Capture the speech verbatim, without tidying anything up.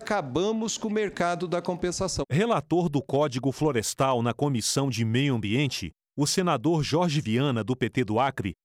acabamos com o mercado da compensação. Relator do Código Florestal na Comissão de Meio Ambiente, o senador Jorge Viana, do P T do Acre,